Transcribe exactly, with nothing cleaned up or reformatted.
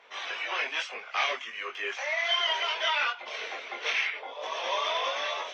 If you win this one, I'll give you a gift.